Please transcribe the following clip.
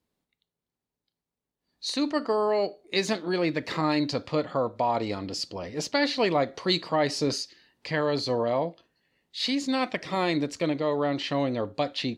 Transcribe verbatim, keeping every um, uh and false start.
Supergirl isn't really the kind to put her body on display, especially like pre-crisis Kara Zor-El. She's not the kind that's going to go around showing her butt cheek